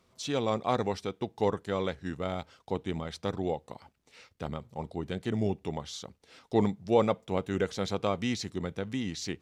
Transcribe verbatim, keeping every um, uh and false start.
Siellä on arvostettu korkealle hyvää kotimaista ruokaa. Tämä on kuitenkin muuttumassa. Kun vuonna tuhatyhdeksänsataaviisikymmentäviisi